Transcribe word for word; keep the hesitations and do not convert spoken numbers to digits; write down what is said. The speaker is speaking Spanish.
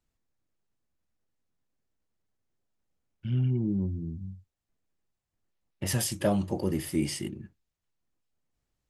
Mm, esa sí está un poco difícil.